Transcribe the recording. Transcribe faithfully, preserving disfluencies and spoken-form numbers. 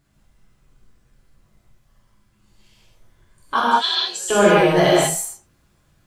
I'll tell you the story of this.